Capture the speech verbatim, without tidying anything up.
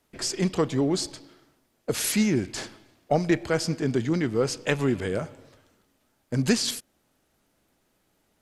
introduced a field omnipresent in the universe everywhere, and this